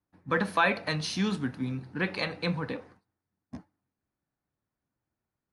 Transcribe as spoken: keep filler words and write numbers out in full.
But a fight ensues between Rick and Imhotep.